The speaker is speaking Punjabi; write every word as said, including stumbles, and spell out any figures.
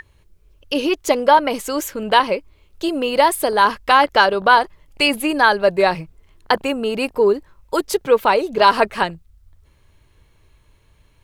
ਇਹ ਚੰਗਾ ਮਹਿਸੂਸ ਹੁੰਦਾ ਹੈ ਕੀ ਮੇਰਾ ਸਲਾਹਕਾਰ ਕਾਰੋਬਾਰ ਤੇਜ਼ੀ ਨਾਲ ਵਧਿਆ ਹੈ, ਅਤੇ ਮੇਰੇ ਕੋਲ ਉੱਚ ਪ੍ਰੋਫਾਈਲ ਗ੍ਰਾਹਕ ਹਨ।